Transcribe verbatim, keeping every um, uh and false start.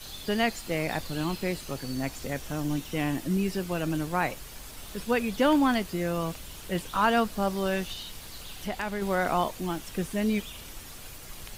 The next day, I put it on Facebook, and the next day I put it on LinkedIn, and these are what I'm going to write. Because what you don't want to do is auto-publish to everywhere all at once, because then you